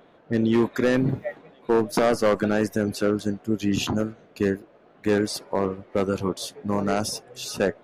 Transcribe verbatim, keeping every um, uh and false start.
In Ukraine, kobzars organize themselves into regional guilds or brotherhoods, known as shechs.